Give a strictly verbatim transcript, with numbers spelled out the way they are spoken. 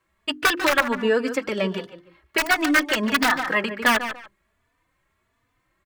ഒരിക്കൽ പോലും ഉപയോഗിച്ചിട്ടില്ലെങ്കിൽ പിന്നെ നിങ്ങൾക്ക് എന്തിനാ ക്രെഡിറ്റ് കാർഡ്?